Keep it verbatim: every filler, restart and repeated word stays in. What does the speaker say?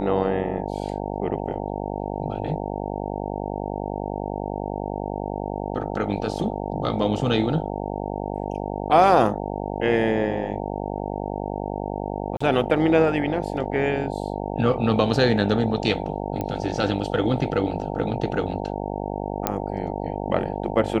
No es europeo. Vale. ¿Preguntas tú? Vamos una y una. Ah, eh... o sea, no termina de adivinar, sino que es... No, nos vamos adivinando al mismo tiempo. Entonces hacemos pregunta y pregunta, pregunta y pregunta. Ah, ok, ok. Vale, tu, perso